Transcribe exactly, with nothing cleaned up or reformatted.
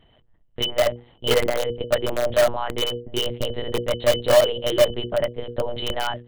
பின்னர் இரண்டாயிரத்தி பதிமூன்றாம் ஆண்டு தேசிய விருது பெற்ற ஜாலி எல்எல்பி படத்தில் தோன்றினார்.